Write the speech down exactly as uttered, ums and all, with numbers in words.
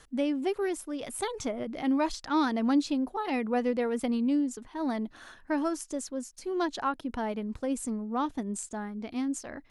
They vigorously assented and rushed on, and when she inquired whether there was any news of Helen, her hostess was too much occupied in placing Rothenstein to answer.